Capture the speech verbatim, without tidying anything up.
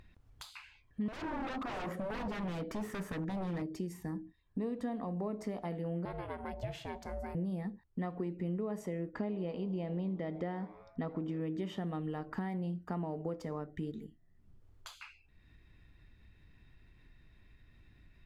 Mnamo mwaka wa elfu moja mia tisa sabini na tisa, Milton Obote aliungana na majeshi ya Tanzania na kuipindua serikali ya Idi Amin Dada na kujirejesha mamlakani kama Obote wa pili.